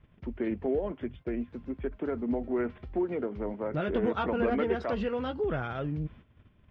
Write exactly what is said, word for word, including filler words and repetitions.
tutaj połączyć te instytucje, które by mogły wspólnie rozwiązać. No ale to był apel Rady Miasta Zielona Góra.